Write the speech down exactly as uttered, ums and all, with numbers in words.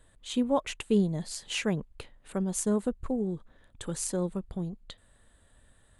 She watched Venus shrink from a silver pool to a silver point.